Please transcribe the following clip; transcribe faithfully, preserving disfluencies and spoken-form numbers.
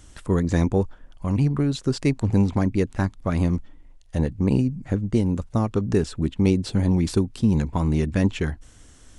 For example, on Hebrews, the Stapletons might be attacked by him, and it may have been the thought of this which made Sir Henry so keen upon the adventure.